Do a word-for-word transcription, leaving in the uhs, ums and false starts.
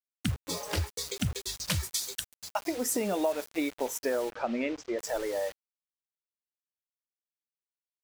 I think we're seeing a lot of people still coming into the atelier.